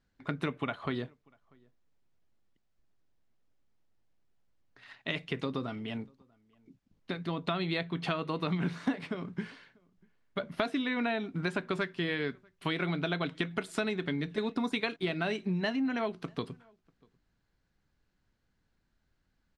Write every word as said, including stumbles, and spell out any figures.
Encuentro pura joya. Es que Toto también. T- Como toda mi vida he escuchado Toto, en verdad. como- Fa- Fácil es una de esas cosas que podéis recomendarle a cualquier persona independiente de gusto musical y a nadie, nadie no le va a gustar Toto.